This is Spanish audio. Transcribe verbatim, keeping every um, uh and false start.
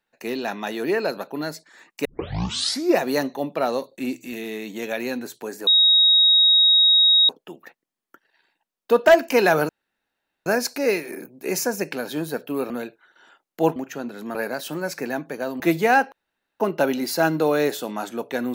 que la mayoría de las vacunas que sí habían comprado y, y llegarían después de octubre. Total que la verdad es que esas declaraciones de Arturo Herrera por mucho Andrés Manuel son las que le han pegado, que ya contabilizando eso más lo que anunció